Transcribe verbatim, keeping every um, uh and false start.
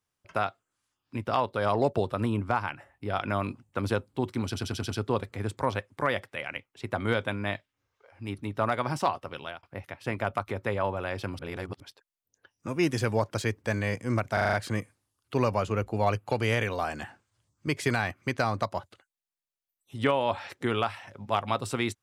että niitä autoja on lopulta niin vähän, ja ne on tämmöisiä tutkimus- ja tuotekehitysprojekteja, niin sitä myöten ne, niitä on aika vähän saatavilla, ja ehkä senkään takia teidän ovelle ei semmoista liillä ilmestyy. No viitisen vuotta sitten, niin ymmärtääkseni tulevaisuuden kuva oli kovin erilainen. Miksi näin? Mitä on tapahtunut? Joo, kyllä. Varmaan tuossa